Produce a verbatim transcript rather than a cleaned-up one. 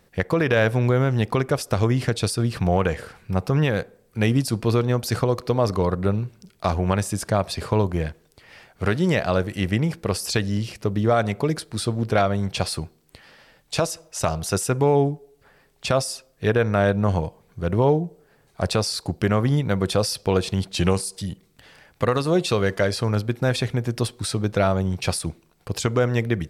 Jako lidé fungujeme v několika vztahových a časových módech. Na to mě nejvíc upozornil psycholog Thomas Gordon a humanistická psychologie. V rodině, ale i v jiných prostředích to bývá několik způsobů trávení času. Čas sám se sebou, čas jeden na jednoho ve dvou a čas skupinový nebo čas společných činností. Pro rozvoj člověka jsou nezbytné všechny tyto způsoby trávení času. Potřebujeme někdy být